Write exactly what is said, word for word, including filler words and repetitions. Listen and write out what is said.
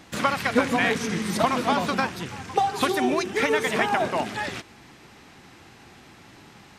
素晴らしかったですね。このファーストタッチ、そしてもう一回中に入ったこと。